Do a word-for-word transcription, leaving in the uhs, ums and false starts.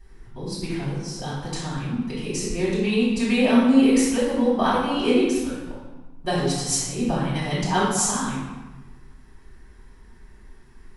Also because, at the time, the case appeared to me to be only explicable by the inexplicable. That is to say, by an event outside